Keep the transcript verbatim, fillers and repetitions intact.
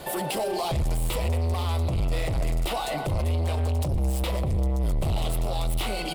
For your life, a set in mind me that I ain't plotting, but ain't know what to expect. Pause, pause, candy